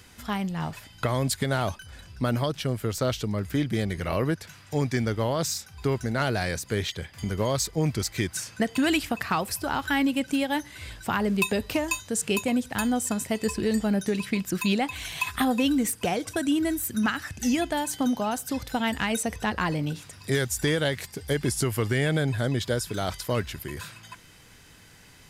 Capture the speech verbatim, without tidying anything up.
freien Lauf. Ganz genau. Man hat schon fürs erste Mal viel weniger Arbeit und in der Gas tut man auch das Beste. In der Gas und das Kids. Natürlich verkaufst du auch einige Tiere, vor allem die Böcke. Das geht ja nicht anders, sonst hättest du irgendwann natürlich viel zu viele. Aber wegen des Geldverdienens macht ihr das vom Gaszuchtverein Eisacktal alle nicht? Jetzt direkt etwas zu verdienen, ist das vielleicht das Falsche für euch.